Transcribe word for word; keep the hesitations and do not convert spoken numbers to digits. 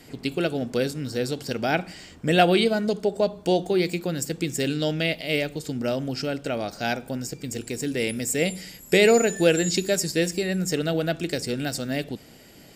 cutícula, como puedes ustedes observar. Me la voy llevando poco a poco, ya que con este pincel no me he acostumbrado mucho al trabajar con este pincel que es el de M C. Pero recuerden, chicas, si ustedes quieren hacer una buena aplicación en la zona de cutícula,